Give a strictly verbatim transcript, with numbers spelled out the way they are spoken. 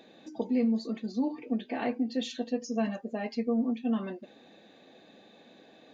Das Problem muss untersucht und geeignete Schritte zu seiner Beseitigung unternommen werden.